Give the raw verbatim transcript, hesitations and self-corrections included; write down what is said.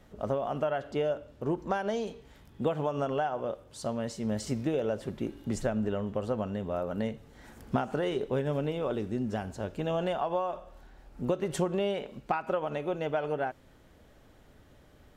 अथवा अन्तर्राष्ट्रिय रूपमा नै गठबन्धनलाई अब समय सीमा सिद्धियो, यसलाई छुट्टी विश्राम दिलाउनुपर्छ भन्ने भयो भने मात्रै होइन भने यो अलिक दिन जान्छ। किनभने अब गति छोड्ने पात्र भनेको नेपालको